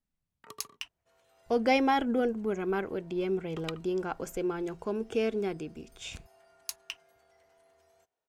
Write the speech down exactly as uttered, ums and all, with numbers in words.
Ogai mar duond bura mar O D M Raila Odinga osemanyo kom ker nyadibich.